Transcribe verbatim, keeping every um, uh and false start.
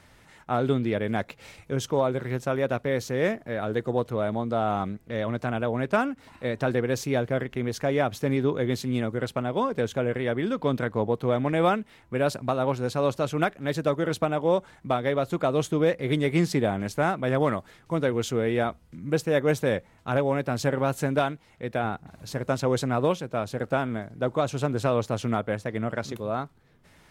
Aldundiarenak. Eusko Alderdi Jeltzalea eta P S E aldeko botoa emonda e, honetan Aragonetan, e, talde berezia Elkarrekin Bizkaia abstenidu egin zinen okerrezpanago, eta Euskal Herria Bildu kontrako botoa emoneban, beraz, badagoz desadostasunak, naiz eta okerrezpanago, ba, gai batzuk adostu be egin egin ziran, ezta? Baina, bueno, konta iguzu, eia, besteak beste, Arago honetan zer batzen dan, eta zertan zau esan ados, eta zertan dauka zuzan desadostasuna, pero ez dakin horraziko da.